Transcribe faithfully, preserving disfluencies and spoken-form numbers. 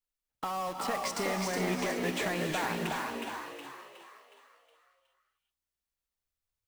I'll text him when we get the train back.